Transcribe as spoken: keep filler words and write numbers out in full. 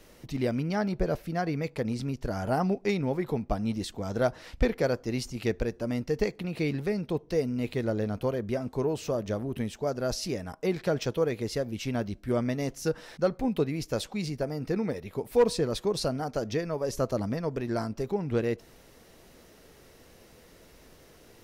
utili a Mignani per affinare i meccanismi tra Ramu e i nuovi compagni di squadra. Per caratteristiche prettamente tecniche, il ventottenne che l'allenatore biancorosso ha già avuto in squadra a Siena è il calciatore che si avvicina di più a Menez. Dal punto di vista squisitamente numerico, forse la scorsa annata a Genova è stata la meno brillante, con due reti